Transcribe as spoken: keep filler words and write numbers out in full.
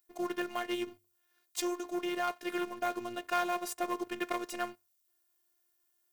കൂടുതൽ മഴയും ചൂട് കൂടിയ രാത്രികളും ഉണ്ടാകുമെന്ന് കാലാവസ്ഥാ വകുപ്പിന്റെ പ്രവചനം.